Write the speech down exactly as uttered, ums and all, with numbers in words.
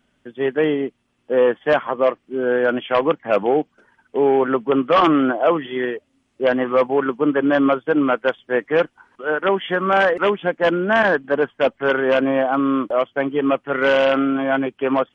زيدي سي حضرت يعني شاورت هبو ولقندان أوجي يعني بابو لقند ما مزن ما تسفكر روش ما روش كان درست فر يعني أم أستنجي ما فر يعني كماس